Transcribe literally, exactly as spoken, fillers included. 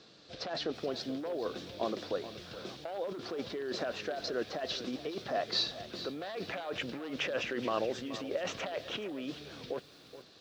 attachment points lower on the plate. All other plate carriers have straps that are attached to the apex. The mag pouch brig chest rig models use the S-Tac Kiwi or